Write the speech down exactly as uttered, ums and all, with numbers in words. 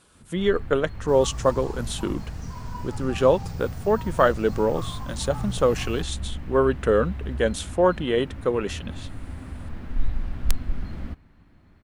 Fierce electoral struggle ensued, with the result that forty-five Liberals and seven Socialists were returned against forty-eight coalitionists.